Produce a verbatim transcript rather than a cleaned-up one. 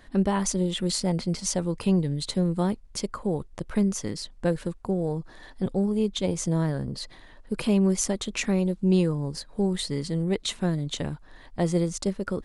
Ambassadors were sent into several kingdoms to invite to court the princes, both of Gaul and all the adjacent islands, who came with such a train of mules, horses, and rich furniture as it is difficult